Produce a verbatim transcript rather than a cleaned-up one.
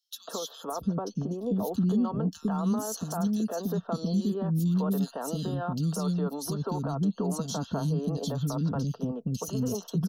zur Schwarzwaldklinik aufgenommen. Damals saß die ganze Familie vor dem Fernseher, Klaus-Jürgen Busso, Gabi Dom und Sascha Hehn in der Schwarzwaldklinik. Und diese Institution